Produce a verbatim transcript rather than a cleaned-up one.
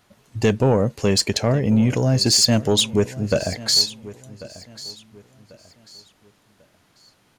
DeBoer plays guitar and utilizes samples with The X.